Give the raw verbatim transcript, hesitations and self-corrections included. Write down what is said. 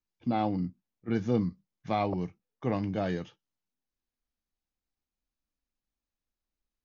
pnawn, rhythm, fawr, grongaer.